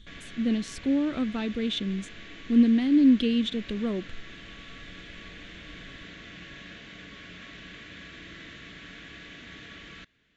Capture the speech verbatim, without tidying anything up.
than a score of vibrations when the men engaged at the rope